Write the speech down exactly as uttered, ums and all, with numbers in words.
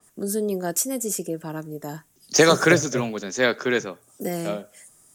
문수님과 친해지시길 바랍니다. 제가 그래서 들어온 거잖아요. 제가 그래서. 네. 어.